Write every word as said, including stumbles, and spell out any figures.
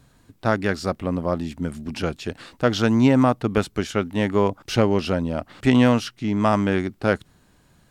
tak jak zaplanowaliśmy w budżecie. Także nie ma to bezpośredniego przełożenia. Pieniążki mamy tak,